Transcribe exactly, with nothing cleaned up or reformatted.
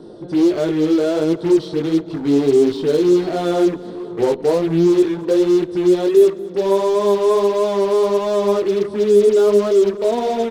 ألا تشرك بي شيئا وطهر بيتي للطائفين والقائمين